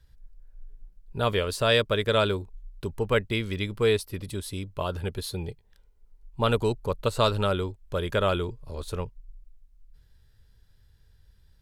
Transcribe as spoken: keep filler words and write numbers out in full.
నా వ్యవసాయ పరికరాలు తుప్పుపట్టి విరిగిపోయే స్థితి చూసి బాధనిపిస్తుంది. మనకు కొత్త సాధనాలు, పరికరాలు అవసరం.